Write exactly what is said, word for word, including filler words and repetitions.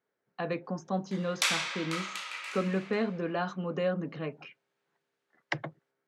avec Konstantinos Parthenis comme le père de l'art moderne grec.